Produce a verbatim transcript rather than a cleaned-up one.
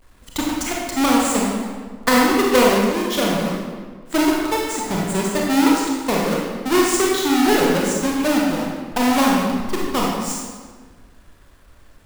to protect myself and the very children from the consequences that must follow with such nervous behavior allowed to pass.